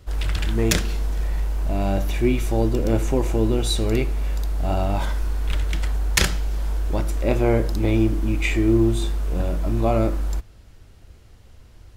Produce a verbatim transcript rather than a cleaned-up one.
make uh, three folder, uh, four folders. Sorry, uh, whatever name you choose. Uh, I'm gonna